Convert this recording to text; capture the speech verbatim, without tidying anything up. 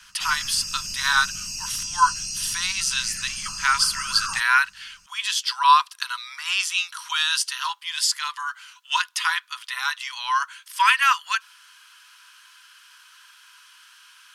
types of dad or four phases that you pass through as a dad. We just dropped an amazing quiz to help you discover what type of dad you are. Find out what